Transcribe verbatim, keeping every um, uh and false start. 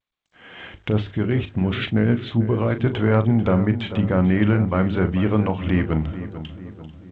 Das Gericht muss schnell zubereitet werden, damit die Garnelen beim Servieren noch leben.